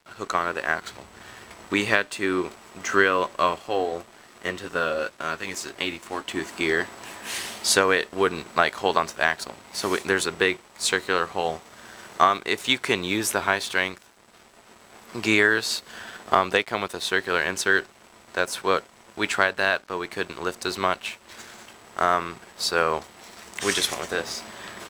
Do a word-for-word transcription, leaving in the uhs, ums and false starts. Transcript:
hook onto the axle. We had to drill a hole into the, uh, I think it's an eighty-four tooth gear, so it wouldn't like hold onto the axle. So we, there's a big circular hole. Um, if you can use the high strength gears, um, they come with a circular insert. That's what we tried that, but we couldn't lift as much. Um, so we just went with this.